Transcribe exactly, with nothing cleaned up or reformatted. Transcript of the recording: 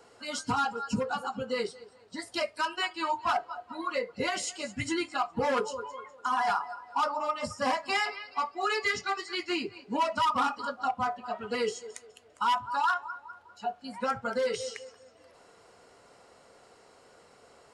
प्रदेश था, जो छोटा सा प्रदेश जिसके कंधे के ऊपर पूरे देश के बिजली का बोझ आया और उन्होंने सह के और पूरे देश को बिजली दी, वो था भारतीय जनता पार्टी का प्रदेश, आपका छत्तीसगढ़ प्रदेश।